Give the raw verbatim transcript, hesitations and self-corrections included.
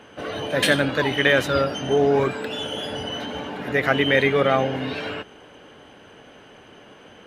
त्याच्यानंतर इकडे असं बोट, इथे खाली मेरी गो राऊंड,